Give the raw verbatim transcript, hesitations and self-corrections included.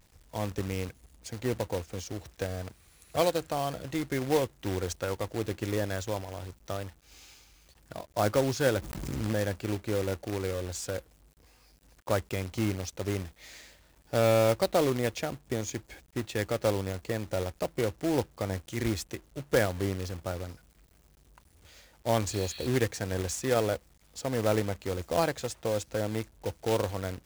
Antimiin sen kilpagolfin suhteen. Aloitetaan D P World Tourista, joka kuitenkin lienee suomalaisittain ja aika useille meidänkin lukijoille ja kuulijoille se kaikkein kiinnostavin. Öö, Catalunya Championship P G A Catalunian kentällä Tapio Pulkkanen kiristi upean viimeisen päivän ansiosta yhdeksännelle sijalle. Sami Välimäki oli kahdeksastoista ja Mikko Korhonen